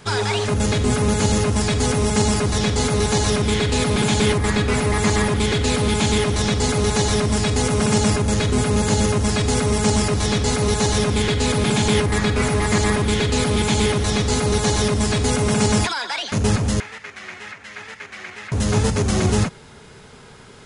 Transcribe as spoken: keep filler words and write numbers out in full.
Come on, buddy.